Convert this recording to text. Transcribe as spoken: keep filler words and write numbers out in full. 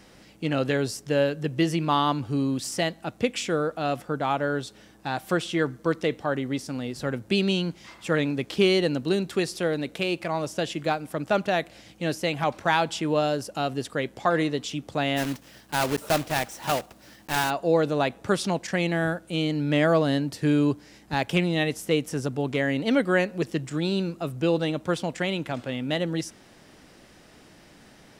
You know, there's the, the busy mom who sent a picture of her daughter's uh, first year birthday party recently, sort of beaming, showing the kid and the balloon twister and the cake and all the stuff she'd gotten from Thumbtack, you know, saying how proud she was of this great party that she planned uh, with Thumbtack's help. Uh, or the like personal trainer in Maryland who uh, came to the United States as a Bulgarian immigrant with the dream of building a personal training company. I met him recently.